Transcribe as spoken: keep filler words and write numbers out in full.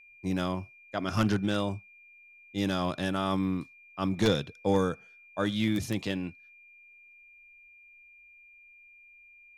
you know, got my hundred mil, you know, and I'm, I'm good? Or are you thinking,